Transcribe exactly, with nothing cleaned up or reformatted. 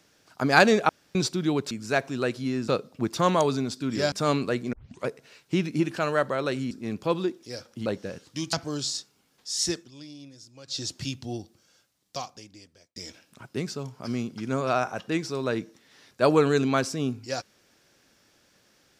I mean, I didn't, I was in the studio with exactly like he is. Uh, with Tom, I was in the studio. Yeah. Tom, like, you know, he he the kind of rapper I like. He's in public. Yeah. He like that. Do rappers sip lean as much as people thought they did back then? I think so. I mean, you know, I, I think so. Like, that wasn't really my scene. Yeah.